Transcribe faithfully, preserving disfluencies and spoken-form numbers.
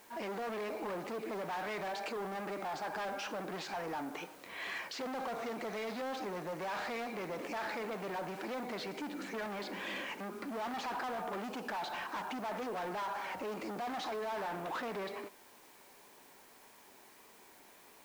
el doble o el triple de barreras que un hombre para sacar su empresa adelante. Siendo consciente de ellos y desde D A G, desde C A G, desde las diferentes instituciones, llevamos a cabo políticas activas de igualdad e intentamos ayudar a las mujeres